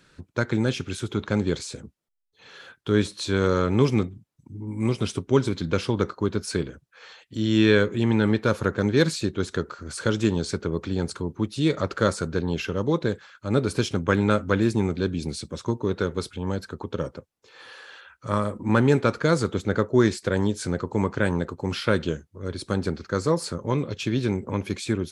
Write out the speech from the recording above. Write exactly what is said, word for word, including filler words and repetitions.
так или иначе присутствует конверсия. То есть нужно, нужно, чтобы пользователь дошел до какой-то цели. И именно метафора конверсии, то есть как схождение с этого клиентского пути, отказ от дальнейшей работы, она достаточно больна, болезненна для бизнеса, поскольку это воспринимается как утрата. А момент отказа, то есть на какой странице, на каком экране, на каком шаге респондент отказался, он очевиден, он фиксируется